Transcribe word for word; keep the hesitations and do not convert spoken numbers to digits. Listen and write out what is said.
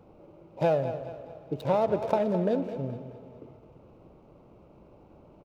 Herr, ich habe keinen Menschen.